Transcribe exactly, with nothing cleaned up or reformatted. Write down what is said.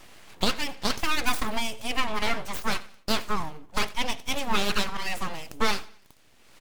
Even, even just for me, even when I'm just like at home, like any, anywhere you can rely on me, but